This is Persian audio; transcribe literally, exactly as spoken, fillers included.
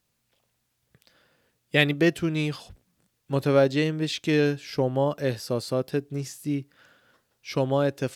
یعنی بتونی متوجه این بشی که شما احساساتت نیستی، شما اتفاق